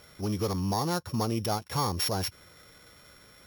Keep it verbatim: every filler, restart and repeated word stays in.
when you go to monarch money dot com slash